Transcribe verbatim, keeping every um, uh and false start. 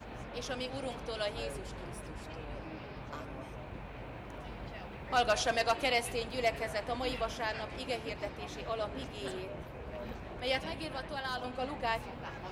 és a mi Urunktól, a Jézus Krisztustól. Amen. Hallgassa meg a keresztény gyülekezet a mai vasárnap igehirdetési alapigéjét, melyet megírva találunk a Lukács